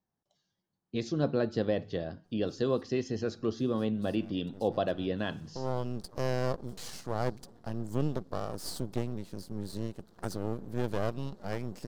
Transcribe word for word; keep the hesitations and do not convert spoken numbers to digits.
És una platja verge i el seu accés és exclusivament marítim o per a vianants. Und er beschreibt ein wunderbar zugängliches Museum. Also wir werden eigentlich